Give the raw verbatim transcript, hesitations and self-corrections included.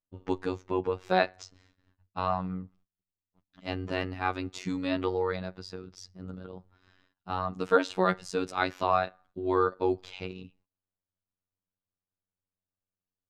Book of Boba Fett, um, and then having two Mandalorian episodes in the middle. Um, the first four episodes I thought were okay.